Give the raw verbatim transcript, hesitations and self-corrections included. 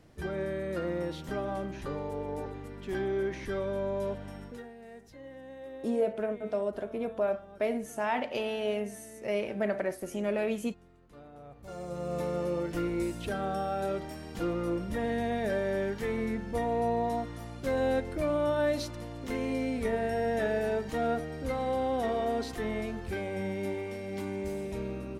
Y de pronto otro que yo pueda pensar es, eh, bueno, pero este sí no lo he visitado.